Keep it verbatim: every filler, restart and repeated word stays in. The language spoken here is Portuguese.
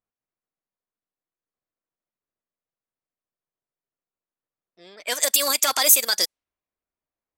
Hum, eu eu tinha um ritual parecido, Matheus.